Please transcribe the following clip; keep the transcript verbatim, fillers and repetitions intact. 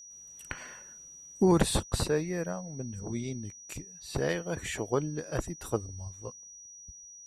Ur sseqsay ara menhu-yi nekk, sɛiɣ-ak ccɣel ad t-id-txedmeḍ.